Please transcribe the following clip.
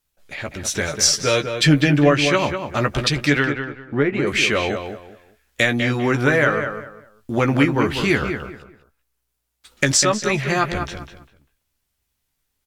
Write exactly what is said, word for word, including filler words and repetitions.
happenstance uh, tuned into our show on a particular radio show, and you were there when we were here, and something happened.